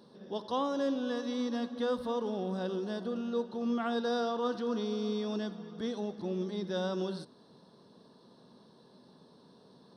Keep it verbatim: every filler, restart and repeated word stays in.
وقال الذين كفروا هل ندلكم على رجل ينبئكم إذا مزق